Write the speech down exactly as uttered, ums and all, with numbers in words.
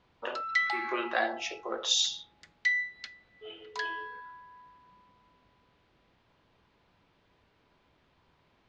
people than shepherds.